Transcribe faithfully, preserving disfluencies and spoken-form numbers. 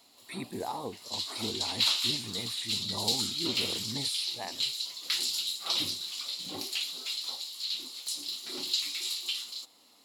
people out of your life, even if you know you will miss them.